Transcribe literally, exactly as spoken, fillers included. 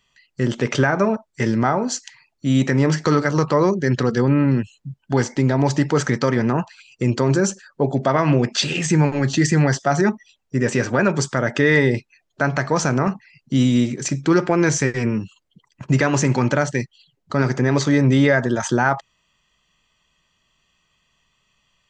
el teclado, el mouse, y teníamos que colocarlo todo dentro de un, pues digamos, tipo escritorio, ¿no? Entonces ocupaba muchísimo, muchísimo espacio y decías, bueno, pues ¿para qué tanta cosa, ¿no? Y si tú lo pones en, digamos, en contraste con lo que tenemos hoy en día de las laptops,